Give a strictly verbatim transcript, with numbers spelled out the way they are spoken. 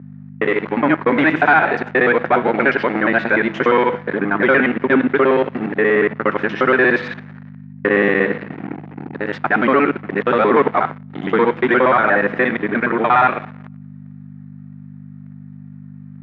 Eh, como comienza este pago como ya se ha dicho, el mayor número de profesores eh, de español de toda Europa. Y yo quiero agradecer en primer lugar